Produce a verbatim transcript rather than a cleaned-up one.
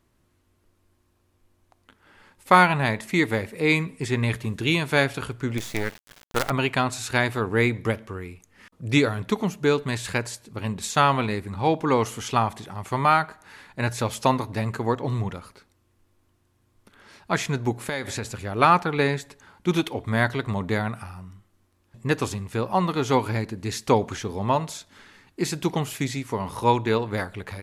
Fahrenheit vierhonderdéén is in negentien drieënvijftig gepubliceerd door de Amerikaanse schrijver Ray Bradbury, die er een toekomstbeeld mee schetst waarin de samenleving hopeloos verslaafd is aan vermaak en het zelfstandig denken wordt ontmoedigd. Als je het boek vijfenzestig jaar later leest, doet het opmerkelijk modern aan. Net als in veel andere zogeheten dystopische romans, is de toekomstvisie voor een groot deel werkelijkheid.